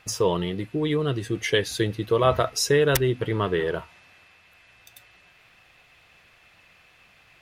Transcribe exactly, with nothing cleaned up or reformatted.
Canzoni, di cui una di successo intitolata "Sera dei Primavera".